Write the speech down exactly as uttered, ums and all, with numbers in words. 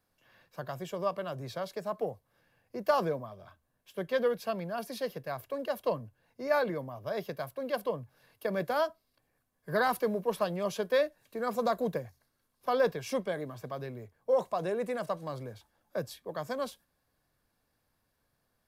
Θα καθίσω εδώ απέναντί σας και θα πω η τάδε ομάδα. Στο κέντρο της αμυνάς της έχετε αυτόν και αυτόν. Η άλλη ομάδα έχετε αυτόν και αυτόν. Και μετά γράφτε μου πώς θα νιώσετε την ώρα θα τα ακούτε. Θα λέτε σούπερ είμαστε Παντελή. Όχι Παντελή, τι είναι αυτά που μας λες. Έτσι, ο καθένας